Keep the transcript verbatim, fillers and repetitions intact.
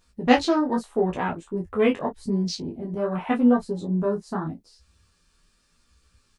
The battle was fought out with great obstinacy, and there were heavy losses on both sides.